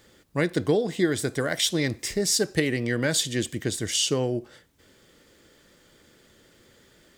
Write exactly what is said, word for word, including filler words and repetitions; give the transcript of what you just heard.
right? The goal here is that they're actually anticipating your messages because they're so